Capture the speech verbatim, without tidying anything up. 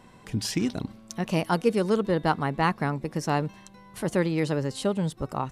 can see them. Okay, I'll give you a little bit about my background because I'm, for thirty years I was a children's book author.